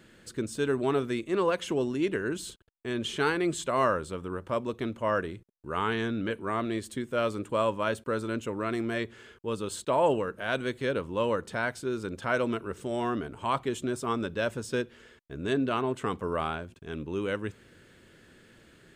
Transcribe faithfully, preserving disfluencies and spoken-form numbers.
He's considered one of the intellectual leaders and shining stars of the Republican Party. Ryan, Mitt Romney's two thousand twelve vice presidential running mate, was a stalwart advocate of lower taxes, entitlement reform, and hawkishness on the deficit. And then Donald Trump arrived and blew everything.